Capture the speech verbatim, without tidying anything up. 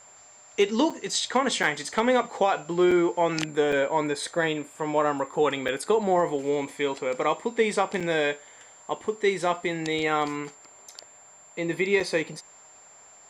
It look it's kind of strange. It's coming up quite blue on the on the screen from what I'm recording, but it's got more of a warm feel to it. But I'll put these up in the I'll put these up in the um in the video so you can